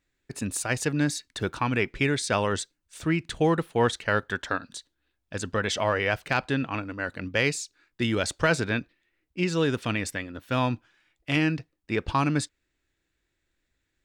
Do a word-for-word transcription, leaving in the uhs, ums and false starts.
its incisiveness to accommodate Peter Sellers' three tour-de-force character turns. As a British R A F captain on an American base, the U S president, easily the funniest thing in the film, and the eponymous